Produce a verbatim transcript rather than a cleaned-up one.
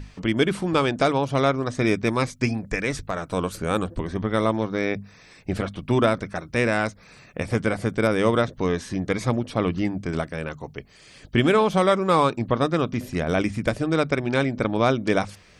Primero y fundamental, vamos a hablar de una serie de temas de interés para todos los ciudadanos, porque siempre que hablamos de infraestructuras, de carreteras, etcétera, etcétera, de obras, pues interesa mucho al oyente de la cadena COPE. Primero vamos a hablar de una importante noticia, la licitación de la terminal intermodal de la